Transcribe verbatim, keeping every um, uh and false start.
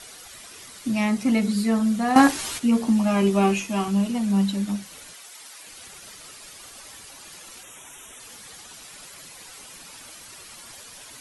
Yani televizyonda yokum galiba şu an, öyle mi acaba?